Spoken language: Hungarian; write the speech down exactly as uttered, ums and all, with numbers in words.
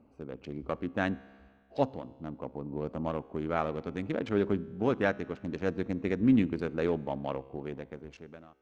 szövetségi kapitány. Haton nem kapott gólt a marokkói válogatott. Én kíváncsi vagyok, hogy volt játékosként és edzőként téged mi nyűgözött le jobban Marokkó védekezésében.